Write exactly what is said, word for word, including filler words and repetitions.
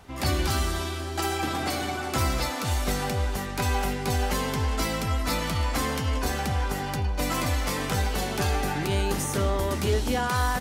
Miej w sobie wiarę.